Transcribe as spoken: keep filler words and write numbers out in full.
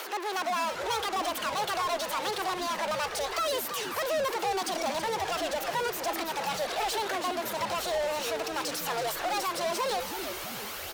Podwójna była męka dla dziecka, męka dla rodzica, męka dla mnie jako dla matki. To jest podwójne podwójne cierpienie, bo nie potrafił dziecku pomóc, dziecko nie potrafi roślinkom będąc nie potrafił wytłumaczyć co jest. Uważam, że jeżeli